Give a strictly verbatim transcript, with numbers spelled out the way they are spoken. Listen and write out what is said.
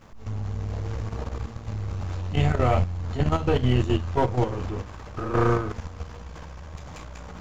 Игра, где надо ездить по городу. Р-р-р.